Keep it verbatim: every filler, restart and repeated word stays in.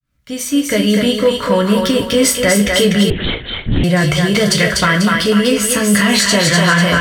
किसी करीबी को खोने के इस दर्द के बीच मेरा धीरज रख पाने के लिए संघर्ष चल रहा है।